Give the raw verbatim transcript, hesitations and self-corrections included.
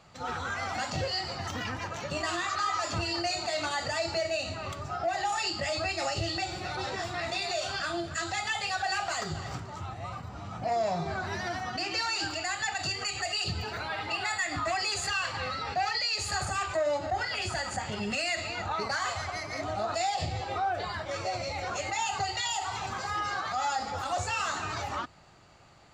Inahanap mag-helmet kay mga driver ni. Waloy, driver niya, way helmet. Dili, ang ang kanadi nga malapal. Oh. Dili, oy, kinahanglan mag-helmet lagi. Kinahanglan, pulis sa, pulis sa sako, pulisan sa helmet. Diba? Okay? Helmet, helmet! Oh, ako sa.